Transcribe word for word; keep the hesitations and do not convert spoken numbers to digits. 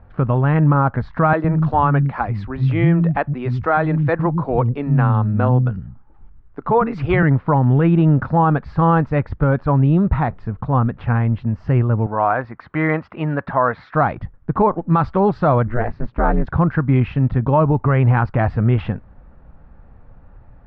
for the landmark Australian climate case resumed at the Australian Federal Court in Naarm, Melbourne. The court is hearing from leading climate science experts on the impacts of climate change and sea level rise experienced in the Torres Strait. The court must also address Australia's contribution to global greenhouse gas emissions.